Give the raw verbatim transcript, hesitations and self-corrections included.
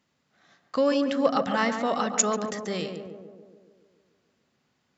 Going to apply for a job today.